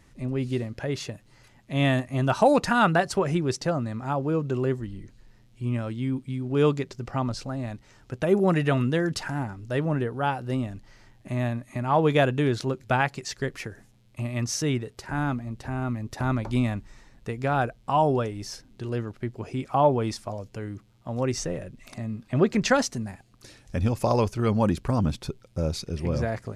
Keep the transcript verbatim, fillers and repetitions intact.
and we get impatient. And and the whole time, that's what he was telling them. I will deliver you. You know, you, you will get to the promised land. But they wanted it on their time. They wanted it right then. And and all we got to do is look back at Scripture and, and see that time and time and time again that God always delivered people. He always followed through on what he said. And, and we can trust in that. And he'll follow through on what he's promised us as well. Exactly.